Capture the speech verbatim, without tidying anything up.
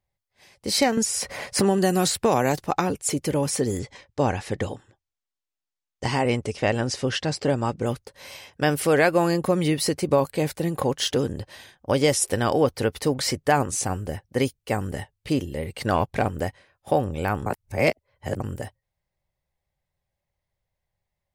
Det känns som om den har sparat på allt sitt raseri bara för dem. Det här är inte kvällens första strömavbrott, men förra gången kom ljuset tillbaka efter en kort stund och gästerna återupptog sitt dansande, drickande, pillerknaprande, hånglande, hällande.